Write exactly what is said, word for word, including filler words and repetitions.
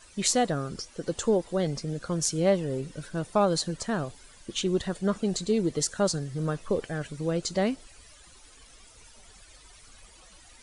You said, aunt, that the talk went in the conciergerie of her father's hotel, that she would have nothing to do with this cousin whom I put out of the way to-day?"